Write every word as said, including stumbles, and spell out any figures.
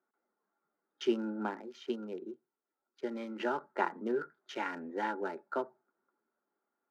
Trinh mãi suy nghĩ cho nên rót cả nước tràn ra ngoài cốc.